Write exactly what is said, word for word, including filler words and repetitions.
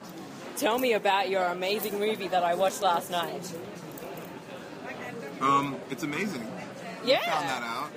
Tell me about your amazing movie that I watched last night. Um, it's amazing. Yeah. You found that out.